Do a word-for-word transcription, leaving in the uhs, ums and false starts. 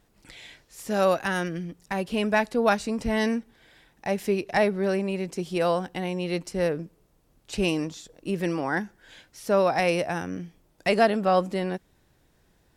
So um, I came back to Washington. I fe- I really needed to heal, and I needed to change even more. So I um, I got involved in